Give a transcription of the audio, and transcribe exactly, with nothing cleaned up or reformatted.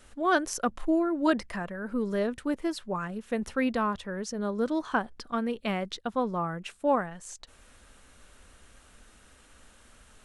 Once a poor woodcutter who lived with his wife and three daughters in a little hut on the edge of a large forest.